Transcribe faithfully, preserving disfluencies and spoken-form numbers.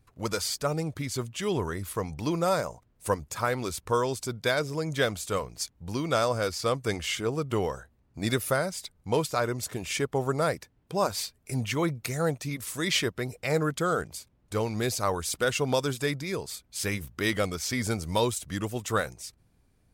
with a stunning piece of jewelry from Blue Nile. From timeless pearls to dazzling gemstones, Blue Nile has something she'll adore. Need it fast? Most items can ship overnight. Plus, enjoy guaranteed free shipping and returns. Don't miss our special Mother's Day deals. Save big on the season's most beautiful trends.